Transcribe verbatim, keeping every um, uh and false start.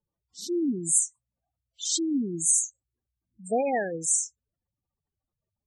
She's, she's, theirs.